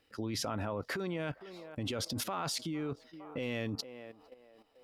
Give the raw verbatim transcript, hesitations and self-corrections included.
Luis Angel Acuna and Justin Foscue and